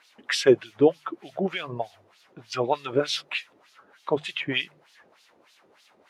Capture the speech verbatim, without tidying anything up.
succède donc au gouvernement Dzhornevsk constitué